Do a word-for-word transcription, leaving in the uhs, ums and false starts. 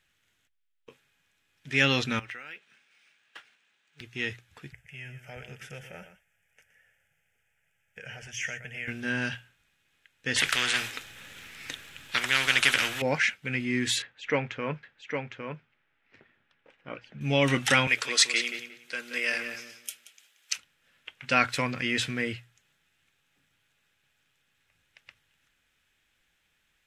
The yellow's now dry. Give you a quick view of how it looks so far. It has a striping here and there. Basic colours in. I'm now going to give it a wash. I'm going to use strong tone. Strong tone. Now it's more of a browny colour scheme than the um, dark tone that I use for me.